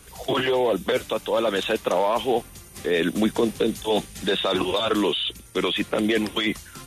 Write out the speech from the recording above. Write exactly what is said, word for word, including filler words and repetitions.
Julio, Alberto, a toda la mesa de trabajo, eh, muy contento de saludarlos, pero sí también muy,